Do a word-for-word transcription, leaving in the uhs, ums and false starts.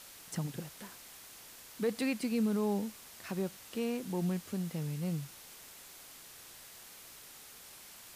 정도였다. 메뚜기 튀김으로 가볍게 몸을 푼 대회는